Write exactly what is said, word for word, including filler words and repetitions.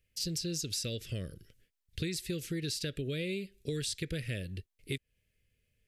Instances of self-harm. Please feel free to step away or skip ahead